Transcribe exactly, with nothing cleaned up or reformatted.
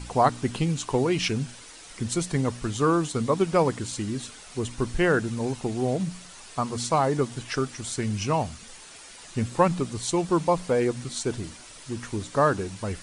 o'clock the king's collation, consisting of preserves and other delicacies, was prepared in the little room on the side of the church of Saint Jean, in front of the silver buffet of the city, which was guarded by